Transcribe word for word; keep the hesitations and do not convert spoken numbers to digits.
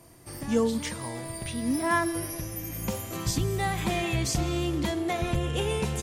忧愁。平安，新的黑夜，新的每一天。